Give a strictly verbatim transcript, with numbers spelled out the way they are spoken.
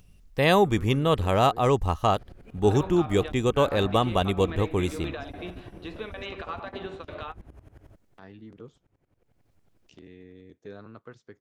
তেওঁ বিভিন্ন ধাৰা আৰু ভাষাত বহুতো ব্যক্তিগত এলবাম বাণীবদ্ধ কৰিছিল।